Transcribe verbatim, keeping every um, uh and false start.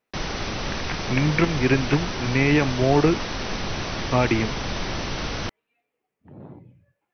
இன்றும் இருந்தும் நேயமோடு பாடியும்